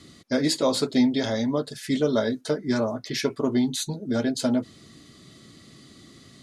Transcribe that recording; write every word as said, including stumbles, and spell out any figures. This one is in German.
Er ist außerdem die Heimat vieler Leiter irakischer Provinzen während seiner